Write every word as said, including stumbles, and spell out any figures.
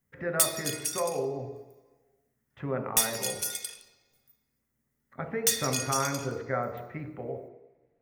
lifted up his soul to an idol. I think sometimes as God's people,